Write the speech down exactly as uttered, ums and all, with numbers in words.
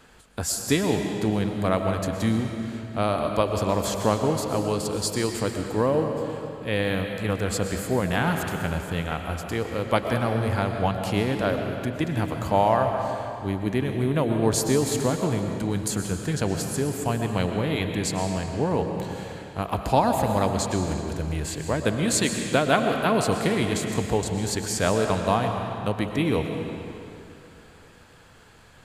uh, still doing what I wanted to do, uh, but with a lot of struggles. I was uh, still trying to grow. And you know, there's a before and after kind of thing. I, I still uh, back then I only had one kid. I didn't have a car. We, we didn't. We you know we were still struggling doing certain things. I was still finding my way in this online world, uh, apart from what I was doing with the music. Right, the music that that was, that was okay. Just compose music, sell it online, no big deal.